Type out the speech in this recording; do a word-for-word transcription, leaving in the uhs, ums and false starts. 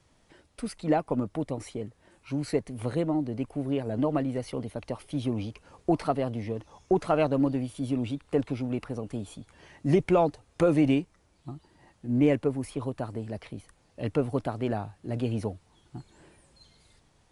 tout ce qu'il a comme potentiel. Je vous souhaite vraiment de découvrir la normalisation des facteurs physiologiques au travers du jeûne, au travers d'un mode de vie physiologique tel que je vous l'ai présenté ici. Les plantes peuvent aider, hein, mais elles peuvent aussi retarder la crise. Elles peuvent retarder la, la guérison.